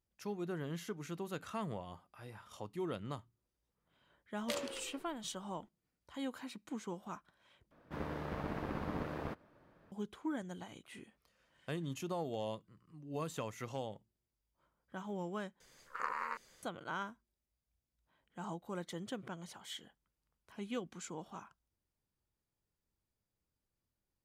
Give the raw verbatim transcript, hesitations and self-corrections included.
周围的人是不是都在看我啊？哎呀，好丢人呢。然后出去吃饭的时候，他又开始不说话，我会突然的来一句：哎，你知道我我小时候……然后我问：怎么啦？然后过了整整半个小时，他又不说话。